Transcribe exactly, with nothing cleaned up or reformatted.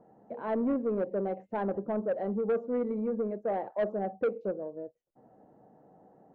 I'm using it the next time at the concert, and he was really using it, so I also have pictures of it.